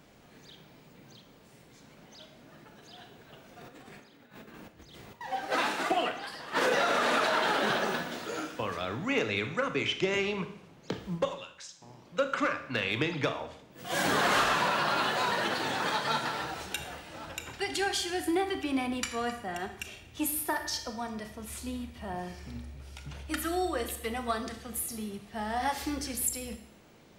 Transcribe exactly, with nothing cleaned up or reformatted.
For a really rubbish game, bollocks. The crap name in golf. But Joshua's never been any bother. He's such a wonderful sleeper. He's always been a wonderful sleeper, hasn't he, Steve?